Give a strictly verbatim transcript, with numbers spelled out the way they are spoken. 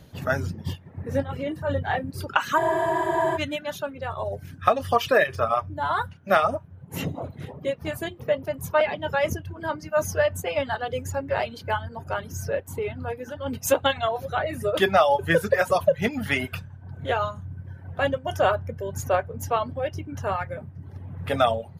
Ich weiß es nicht. Wir sind auf jeden Fall in einem Zug. Ach, hallo, wir nehmen ja schon wieder auf. Hallo Frau Stelter. Na? Na? Wir, wir sind, wenn, wenn zwei eine Reise tun, haben sie was zu erzählen. Allerdings haben wir eigentlich gar nicht, noch gar nichts zu erzählen, weil wir sind noch nicht so lange auf Reise. Genau, wir sind erst auf dem Hinweg. Ja, meine Mutter hat Geburtstag und zwar am heutigen Tage. Genau.